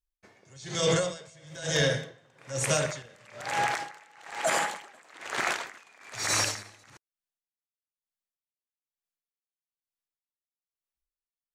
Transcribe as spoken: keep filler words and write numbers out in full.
Prosimy o brawa i przywitanie na starcie.